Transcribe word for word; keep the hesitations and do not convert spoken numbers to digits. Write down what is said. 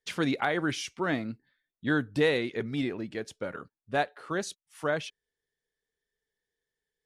for the Irish Spring, your day immediately gets better. That crisp, fresh